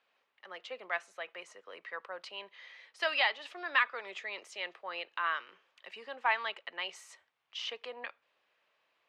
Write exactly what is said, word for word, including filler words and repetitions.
And, like, chicken breast is, like, basically pure protein. So, yeah, just from the macronutrient standpoint, um, if you can find, like, a nice chicken